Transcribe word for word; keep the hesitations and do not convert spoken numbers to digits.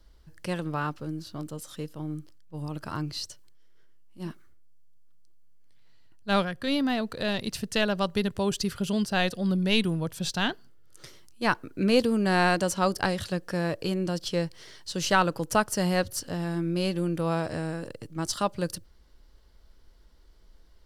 kernwapens, want dat geeft dan behoorlijke angst. Ja. Laura, kun je mij ook uh, iets vertellen wat binnen positieve gezondheid onder meedoen wordt verstaan? Ja, meedoen, uh, dat houdt eigenlijk uh, in dat je sociale contacten hebt. Uh, meedoen door uh, maatschappelijk te